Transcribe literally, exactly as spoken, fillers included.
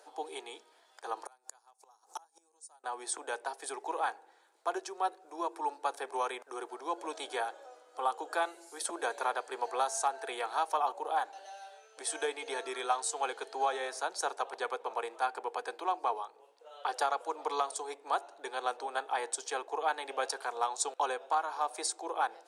Kampung ini dalam rangka haflah akhir husana wisuda tahfizul Quran pada Jumat dua puluh empat Februari dua ribu dua puluh tiga melakukan wisuda terhadap lima belas santri yang hafal Al-Quran. Wisuda ini dihadiri langsung oleh Ketua Yayasan serta pejabat pemerintah Kabupaten Tulang Bawang. Acara pun berlangsung hikmat dengan lantunan ayat suci Al-Quran yang dibacakan langsung oleh para hafiz Quran